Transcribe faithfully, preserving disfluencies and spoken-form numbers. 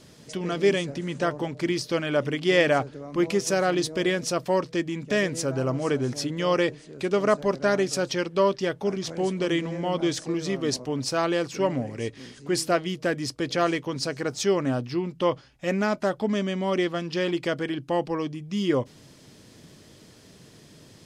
una vera intimità con Cristo nella preghiera, poiché sarà l'esperienza forte ed intensa dell'amore del Signore che dovrà portare i sacerdoti a corrispondere in un modo esclusivo e sponsale al suo amore. Questa vita di speciale consacrazione, ha aggiunto, è nata come memoria evangelica per il popolo di Dio,